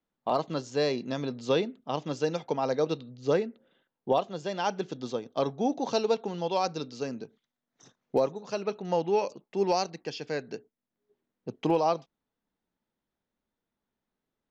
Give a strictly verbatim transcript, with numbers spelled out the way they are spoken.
عرفنا ازاي نعمل الديزاين، عرفنا ازاي نحكم على جودة الديزاين، وعرفنا ازاي نعدل في الديزاين. ارجوكم خلوا بالكم من موضوع عدل الديزاين ده، وارجوكم خلوا بالكم من موضوع طول وعرض الكشافات ده. الطول والعرض